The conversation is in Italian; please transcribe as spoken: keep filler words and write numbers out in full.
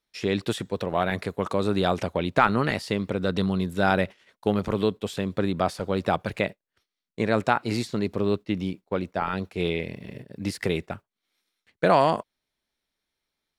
scelto si può trovare anche qualcosa di alta qualità. Non è sempre da demonizzare come prodotto sempre di bassa qualità, perché in realtà esistono dei prodotti di qualità anche discreta. Però